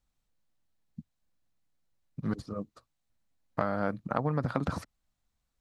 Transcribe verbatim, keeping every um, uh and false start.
بالظبط. فأول ما دخلت